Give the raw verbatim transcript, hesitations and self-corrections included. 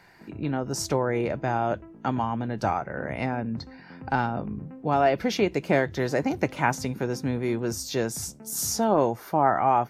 you know, the story about a mom and a daughter. And um, while I appreciate the characters, I think the casting for this movie was just so far off